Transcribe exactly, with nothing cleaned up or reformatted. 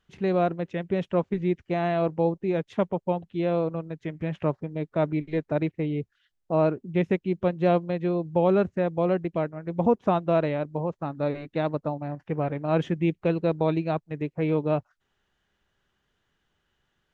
पिछले बार में champions trophy जीत के आए और बहुत ही अच्छा परफॉर्म किया उन्होंने चैंपियंस ट्रॉफी में, काबिलियत तारीफ है ये। और जैसे कि पंजाब में जो बॉलर्स है, बॉलर डिपार्टमेंट बहुत शानदार है यार, बहुत शानदार है, क्या बताऊं मैं उसके बारे में। अर्शदीप कल का बॉलिंग आपने देखा ही होगा।